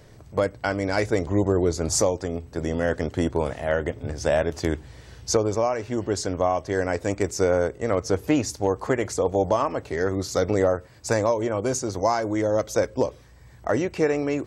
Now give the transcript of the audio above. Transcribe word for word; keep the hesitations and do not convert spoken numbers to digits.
But, I mean, I think Gruber was insulting to the American people and arrogant in his attitude. So there's a lot of hubris involved here, and I think it's a, you know, it's a feast for critics of Obamacare who suddenly are saying, oh, you know, this is why we are upset. Look, are you kidding me?